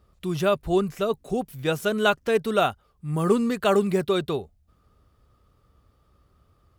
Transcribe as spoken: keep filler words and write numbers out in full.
तुझ्या फोनचं खूप व्यसन लागतंय तुला म्हणून मी काढून घेतोय तो.